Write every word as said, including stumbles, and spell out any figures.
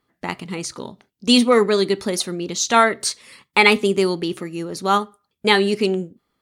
back in high school. These were a really good place for me to start, and I think they will be for you as well. Now, you can